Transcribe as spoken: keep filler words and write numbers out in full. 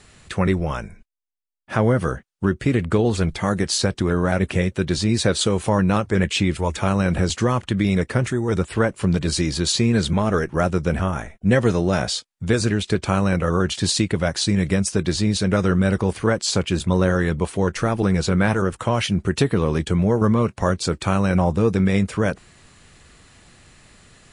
twenty-one. However, repeated goals and targets set to eradicate the disease have so far not been achieved, while Thailand has dropped to being a country where the threat from the disease is seen as moderate rather than high. Nevertheless, visitors to Thailand are urged to seek a vaccine against the disease and other medical threats such as malaria before traveling as a matter of caution, particularly to more remote parts of Thailand, although the main threat